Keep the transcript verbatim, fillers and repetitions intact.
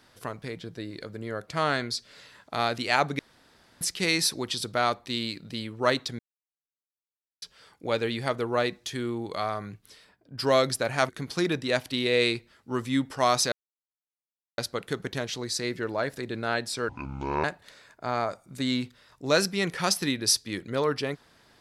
front page of the of the New York Times, uh, the Abigail case, which is about the the right to whether you have the right to um, drugs that have completed the F D A review process but could potentially save your life. They denied certain that. Uh, the lesbian custody dispute, Miller Jenkins